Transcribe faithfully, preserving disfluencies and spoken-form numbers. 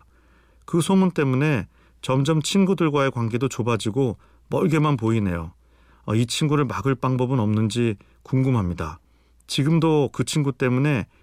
그 소문 때문에 점점 친구들과의 관계도 좁아지고 멀게만 보이네요. 어, 이 친구를 막을 방법은 없는지 궁금합니다. 지금도 그 친구 때문에